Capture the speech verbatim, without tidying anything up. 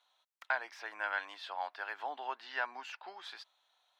Alexeï Navalny sera enterré vendredi à Moscou, c'est